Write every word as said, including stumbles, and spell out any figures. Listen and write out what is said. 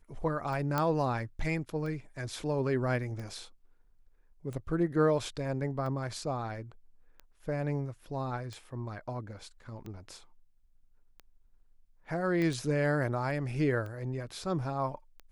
where I now lie painfully and slowly writing this, with a pretty girl standing by my side, fanning the flies from my august countenance. Harry is there and I am here, and yet somehow